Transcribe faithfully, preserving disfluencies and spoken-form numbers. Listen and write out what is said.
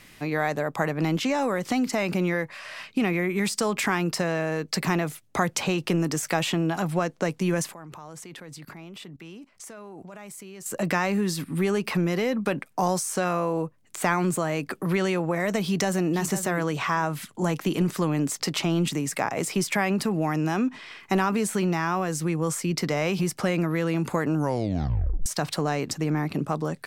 You're either a part of an N G O or a think tank, and you're, you know, you're you're still trying to to kind of partake in the discussion of what like the U S foreign policy towards Ukraine should be. So what I see is a guy who's really committed, but also sounds like really aware that he doesn't necessarily have like the influence to change these guys. He's trying to warn them. And obviously now, as we will see today, he's playing a really important role. Stuff to light to the American public.